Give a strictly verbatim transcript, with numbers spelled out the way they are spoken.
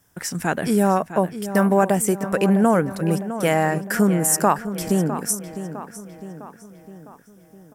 som föder. Ja, och ja, de båda sitter på enormt mycket kunskap kring just.